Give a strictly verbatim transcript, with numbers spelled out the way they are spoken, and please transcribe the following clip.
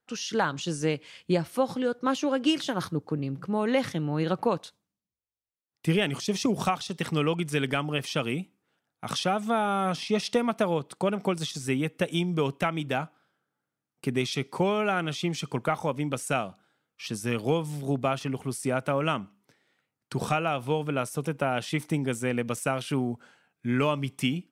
תושלם, שזה יהפוך להיות משהו רגיל שאנחנו קונים, כמו לחם או ירקות. תראי, אני חושב שהוכח שטכנולוגית זה לגמרי אפשרי. עכשיו יש שתי מטרות. קודם כל זה שזה יהיה טעים באותה מידה, כדי שכל האנשים שכל כך אוהבים בשר, שזה רוב רובה של אוכלוסיית העולם, תוכל לעבור ולעשות את השיפטינג הזה לבשר שהוא לא אמיתי,